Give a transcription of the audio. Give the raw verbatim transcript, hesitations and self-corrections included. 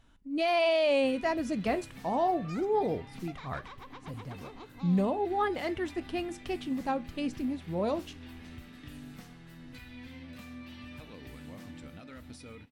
Nay, that is against all rules, sweetheart, said Deborah. No one enters the king's kitchen without tasting his royal ch- Hello, and welcome to another episode